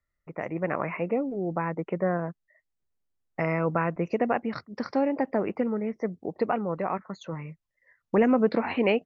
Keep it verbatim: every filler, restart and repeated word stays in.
تقريبا او اي حاجه. وبعد كده آه وبعد كده بقى بيخ- بتختار انت التوقيت المناسب، وبتبقى المواضيع ارخص شويه. ولما بتروح هناك